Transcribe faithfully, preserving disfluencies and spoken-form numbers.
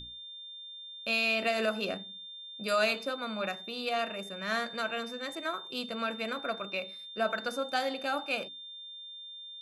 Eh, radiología. Yo he hecho mamografía, resonancia, no, resonancia no, y tomografía no, pero porque los aparatos son tan delicados que